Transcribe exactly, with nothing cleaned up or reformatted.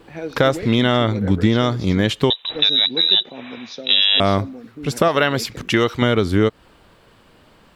Каст мина година и нещо. А, през това време си почивахме, развивахме